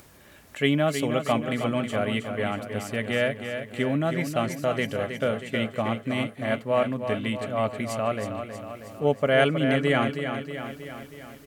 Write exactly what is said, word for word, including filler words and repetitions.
ਟਰੀਨਾ solar company ਵੱਲੋਂ ਜਾਰੀ ਇੱਕ ਬਿਆਨ 'ਚ ਦੱਸਿਆ ਗਿਆ ਹੈ ਕਿ ਉਨ੍ਹਾਂ ਦੀ ਸੰਸਥਾ ਦੇ ਡਾਇਰੈਕਟਰ ਸ਼੍ਰੀ ਕਾਂਤ ਨੇ ਐਤਵਾਰ ਨੂੰ ਦਿੱਲੀ 'ਚ ਆਖਰੀ ਸਾਹ ਲਏ ਨੇ। ਉਹ ਅਪ੍ਰੈਲ ਮਹੀਨੇ ਦੇ ਅੰਤ